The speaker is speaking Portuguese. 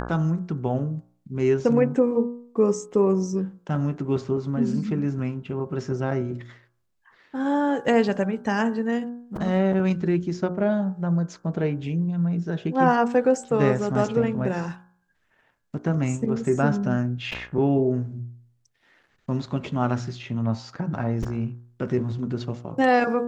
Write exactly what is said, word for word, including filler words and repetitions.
Tá muito bom Tá mesmo, muito gostoso. tá muito gostoso, mas infelizmente eu vou precisar ir. Ah, é, já tá meio tarde, né? É, eu entrei aqui só pra dar uma descontraidinha, mas achei que, Ah, foi que gostoso, desse mais adoro tempo, mas lembrar. eu também Sim, gostei sim. bastante. Vou, vamos continuar assistindo nossos canais e já temos muitas fofocas. É, eu vou